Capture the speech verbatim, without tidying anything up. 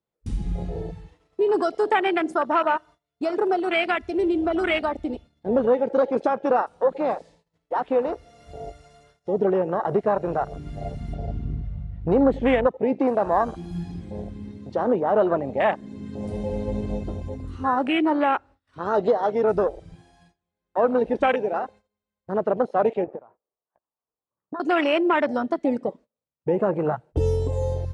ನೀನು ಗೊತ್ತು ತಾನೇ ನನ್ನ ಸ್ವಭಾವ. ಎಲ್ರ ಮೇಲೂ ರೇಗಾಡ್ತೀನಿ, ನಿನ್ ಮೇಲೂ ರೇಗಾಡ್ತೀನಿ. ನನ್ನ ಮೇಲೆ ರೇಗಾಡ್ತೀರಾ, ಕಿರ್ಚಾಡ್ತೀರಾ? ಓಕೆ, ಯಾಕೆ ಹೇಳಿ? ಸೋದರಳಿ ಅನ್ನೋ ಅಧಿಕಾರದಿಂದ, ನಿಮ್ಮ ಶ್ರೀ ಅನ್ನೋ ಪ್ರೀತಿಯಿಂದ. ಮಾಮ್, ಜಾನು ಯಾರಲ್ವಾ ನಿಮ್ಗೆ? ಹಾಗೇನಲ್ಲ. ಹಾಗೆ ಆಗಿರೋದು. ಅವ್ರ ಮೇಲೆ ಕಿರ್ಚಾಡಿದ್ದೀರಾ, ನನ್ನ ಹತ್ರ ಬಂದು ಸಾರಿ ಕೇಳ್ತೀರಾ? ಮೊದ್ಲು ಅವಳು ಏನ್ ಮಾಡಿದ್ಲು ಅಂತ ತಿಳ್ಕೊ. ಬೇಕಾಗಿಲ್ಲ.